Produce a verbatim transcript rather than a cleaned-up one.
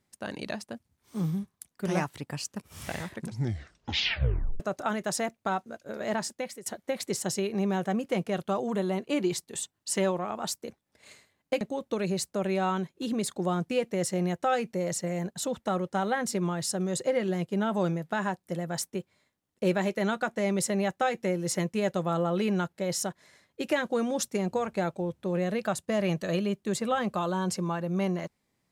jostain idästä. Mm-hmm. Kyllä. Tai Afrikasta. Tai Afrikasta. Niin. Anita Seppä, erässä tekstissä, tekstissäsi nimeltä Miten kertoa uudelleen edistys seuraavasti. Eikä kulttuurihistoriaan, ihmiskuvaan, tieteeseen ja taiteeseen suhtaudutaan länsimaissa myös edelleenkin avoimen vähättelevästi, ei vähiten akateemisen ja taiteellisen tietovallan linnakkeissa, ikään kuin mustien korkeakulttuuri ja rikas perintö ei liittyisi lainkaan länsimaiden menneet.